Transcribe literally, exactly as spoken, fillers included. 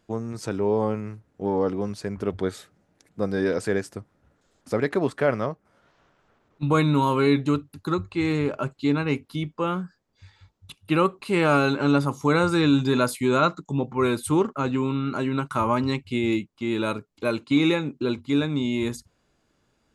un salón o algún centro, pues, donde hacer esto. Pues habría que buscar, ¿no? Bueno, a ver, yo creo que aquí en Arequipa, creo que a, a las afueras del- de la ciudad, como por el sur, hay un, hay una cabaña que, que la, ar- la alquilan, la alquilan y es